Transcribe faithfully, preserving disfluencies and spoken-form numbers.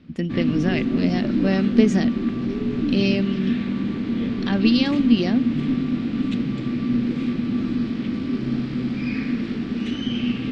Intentemos, a ver, voy a, voy a empezar. Eh, había un día...